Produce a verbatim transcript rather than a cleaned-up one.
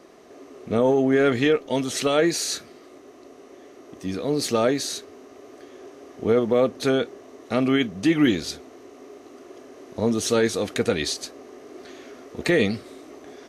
Now we have here on the slice, it is on the slice, we have about uh, one hundred degrees on the slice of catalyst. Okay,